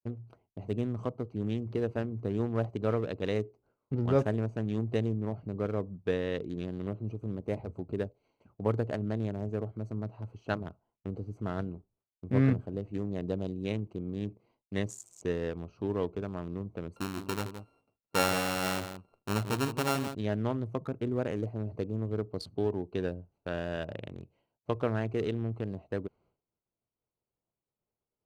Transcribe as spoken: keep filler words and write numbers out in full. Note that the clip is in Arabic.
إمم، محتاجين نخطط يومين كده فاهم، أنت يوم رايح تجرّب أكلات، بالضبط. وهنخلّي مثلًا يوم تاني نروح نجرّب يعني نروح نشوف المتاحف وكده، وبرضك ألمانيا أنا عايز أروح مثلًا متحف الشمع لو أنت تسمع عنه، بنفكّر إمم. نخلّيها في يوم يعني ده مليان كمية ناس مشهورة وكده معمول لهم تماثيل وكده، ف ومحتاجين طبعًا يعني نقعد نفكّر إيه الورق اللي إحنا محتاجينه غير الباسبور وكده، فيعني فكّر معايا كده إيه اللي ممكن نحتاجه؟